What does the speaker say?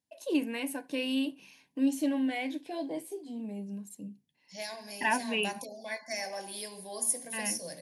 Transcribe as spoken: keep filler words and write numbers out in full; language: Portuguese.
quis, né? Só que aí no ensino médio que eu decidi mesmo, assim. Realmente, ah, Travei. bateu o martelo ali, eu vou ser É. professora.